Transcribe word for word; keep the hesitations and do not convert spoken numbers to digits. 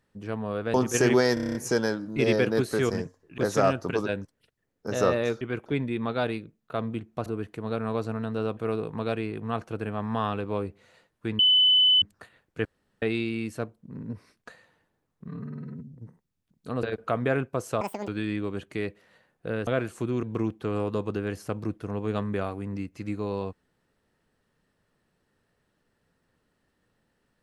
diciamo, eventi conseguenze per... nel, sì, nel, nel presente. Esatto, nel presente. Esatto. Eh, per quindi magari cambi il passo perché magari una cosa non è andata, però magari un'altra te ne va male poi, quindi preferirei sap- mm, non lo so, cambiare il passato, ti dico, perché eh, magari il futuro è brutto, dopo deve restare brutto, non lo puoi cambiare, quindi ti dico